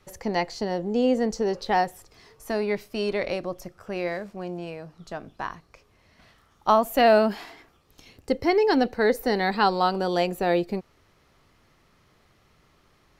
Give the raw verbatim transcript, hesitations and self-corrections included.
This connection of knees into the chest so your feet are able to clear when you jump back. Also, depending on the person or how long the legs are, you can